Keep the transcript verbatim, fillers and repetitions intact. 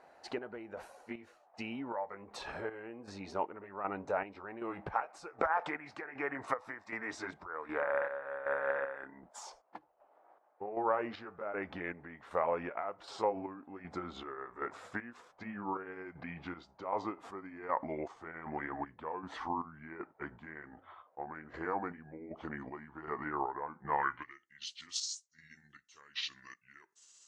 It's going to be the fifty. Robin turns. He's not going to be running danger anyway. He pats it back and he's going to get him for fifty. This is brilliant. We'll raise your bat again, big fella. You absolutely deserve it. fifty red. He just does it for the Outlaw family, and we go through yet again. I mean, how many more can he leave out there? I don't know, but it is just the indication that, yep,